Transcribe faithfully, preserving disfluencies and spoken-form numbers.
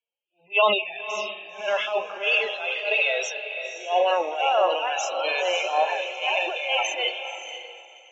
We all need this. No matter how great your die cutting is, we all want to write a little message. We all have to